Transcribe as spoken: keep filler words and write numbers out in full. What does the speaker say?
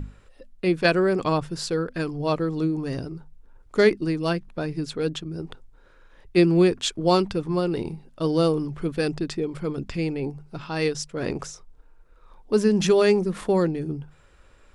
A veteran officer and Waterloo man, greatly liked by his regiment, in which want of money alone prevented him from attaining the highest ranks, was enjoying the forenoon